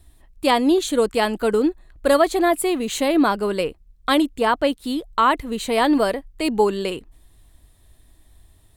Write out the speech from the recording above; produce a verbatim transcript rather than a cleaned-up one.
त्यांनी श्रोत्यांकडून प्रवचनाचे विषय मागवले आणि त्यापैकी आठ विषयांवर ते बोलले.